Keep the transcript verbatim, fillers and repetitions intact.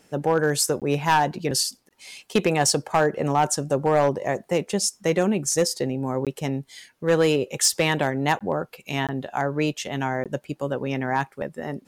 the borders that we had, you know, keeping us apart in lots of the world, they just, they don't exist anymore. We can really expand our network and our reach and our, the people that we interact with. And